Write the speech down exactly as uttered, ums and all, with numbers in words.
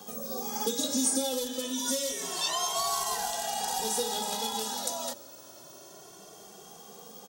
de toute l'histoire de l'humanité.